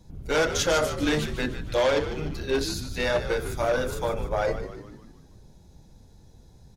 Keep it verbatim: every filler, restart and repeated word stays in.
Wirtschaftlich bedeutend ist der Befall von Weiden.